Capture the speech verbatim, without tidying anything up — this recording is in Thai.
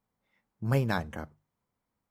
ไม่นานครับ